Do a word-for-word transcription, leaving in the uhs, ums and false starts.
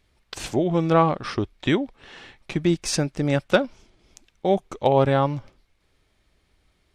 tvåhundrasjuttio kubikcentimeter och arean